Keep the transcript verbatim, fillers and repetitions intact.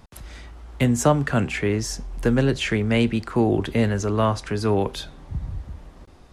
In some countries, the military may be called in as a last resort.